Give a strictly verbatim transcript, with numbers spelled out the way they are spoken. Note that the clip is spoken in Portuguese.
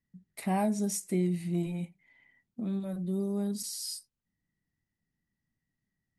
Casas T V. Uma, duas.